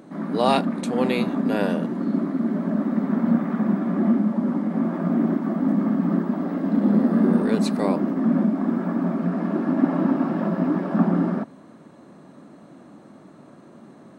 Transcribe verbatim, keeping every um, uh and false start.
Lot twenty-nine. Ritz-Carlton.